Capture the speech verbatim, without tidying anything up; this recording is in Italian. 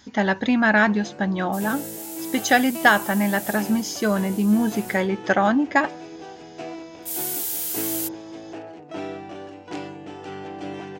la prima radio spagnola specializzata nella trasmissione di musica elettronica